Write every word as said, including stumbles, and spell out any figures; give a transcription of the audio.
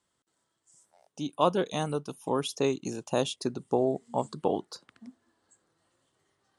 The other end of the forestay is attached to the bow of the boat.